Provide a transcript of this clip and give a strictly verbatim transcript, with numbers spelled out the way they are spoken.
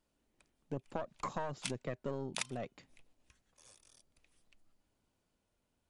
The pot calls the kettle black.